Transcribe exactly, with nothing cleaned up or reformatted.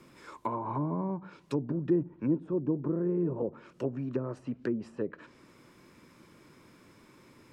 Aha, to bude něco dobrého, povídá si pejsek.